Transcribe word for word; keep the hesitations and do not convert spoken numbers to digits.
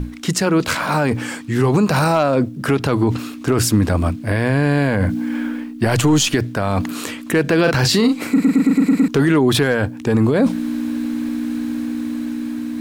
기차로 다 유럽은 다 그렇다고 들었습니다만. 에. 야 좋으시겠다. 그랬다가 다시 독일로 오셔야 되는 거예요?